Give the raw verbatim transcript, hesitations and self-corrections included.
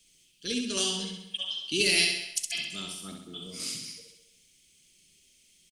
Clintron? Chi è? Vaffanculo.